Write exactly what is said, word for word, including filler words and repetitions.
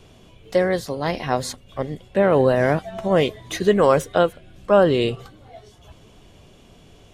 There is a lighthouse on Barrowarra Point to the north of Broulee.